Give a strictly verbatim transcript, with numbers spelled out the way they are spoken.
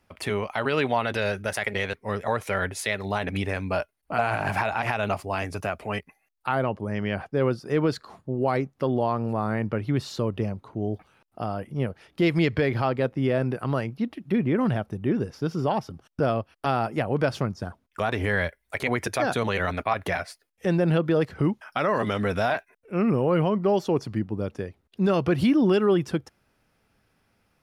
up to. I really wanted to the second day that, or or third stay in the line to meet him, but uh, I've had I had enough lines at that point. I don't blame you. There was it was quite the long line, but he was so damn cool. Uh, you know, gave me a big hug at the end. I'm like, dude, you don't have to do this. This is awesome. So, uh, yeah, we're best friends now. Glad to hear it. I can't wait to talk yeah. to him later on the podcast. And then he'll be like, who? I don't remember that. I don't know. I hugged all sorts of people that day. No, but he literally took